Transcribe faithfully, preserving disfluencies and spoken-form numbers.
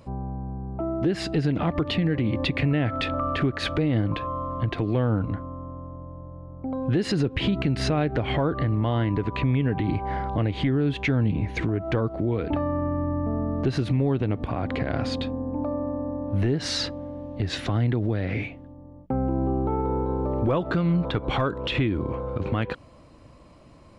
This is an opportunity to connect, to expand, and to learn. This is a peek inside the heart and mind of a community on a hero's journey through a dark wood. This is more than a podcast. This is Find a Way. Welcome to part two of my